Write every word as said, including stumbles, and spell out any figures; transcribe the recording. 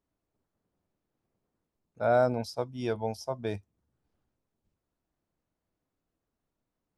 Ah, não sabia, bom saber.